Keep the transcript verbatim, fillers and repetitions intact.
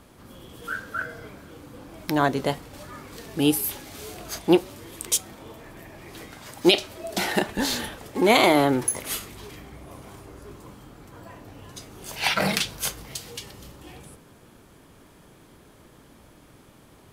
Nadide. Mész. Nem. Nem.